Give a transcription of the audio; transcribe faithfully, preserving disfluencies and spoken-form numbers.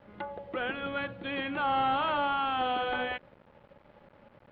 प्रणवत नाय